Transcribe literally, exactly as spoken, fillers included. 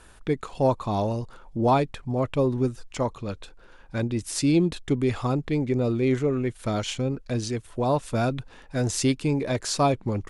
big hawk owl, white mottled with chocolate, and it seemed to be hunting in a leisurely fashion, as if well fed and seeking excitement